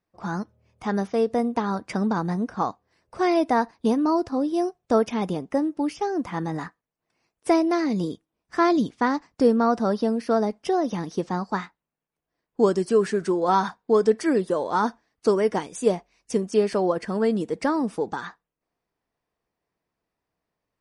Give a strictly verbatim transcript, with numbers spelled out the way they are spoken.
狂，他们飞奔到城堡门口，快得连猫头鹰都差点跟不上他们了。在那里，哈里发对猫头鹰说了这样一番话：我的救世主啊，我的挚友啊，作为感谢，请接受我成为你的丈夫吧。